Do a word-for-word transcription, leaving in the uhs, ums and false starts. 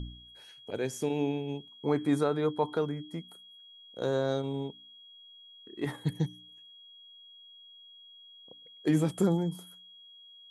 Parece um, um episódio apocalíptico. Ahm, exatamente.